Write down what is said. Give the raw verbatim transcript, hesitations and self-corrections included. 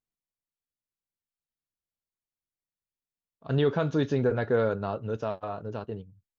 啊，你有看最近的那个哪哪吒哪吒电影吗？